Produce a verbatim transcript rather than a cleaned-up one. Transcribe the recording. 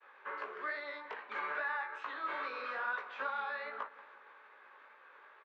To bring you back to me, I've tried.